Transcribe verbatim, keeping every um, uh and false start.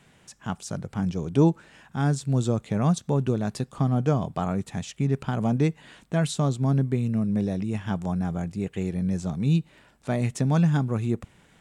هفتصد و پنجاه و دو از مذاکرات با دولت کانادا برای تشکیل پرونده در سازمان بین‌المللی هوانوردی غیر نظامی و احتمال همراهی